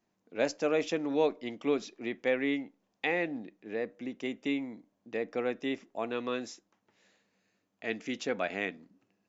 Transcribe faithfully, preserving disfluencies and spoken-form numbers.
Restoration work includes repairing and replicating decorative ornaments and feature by hand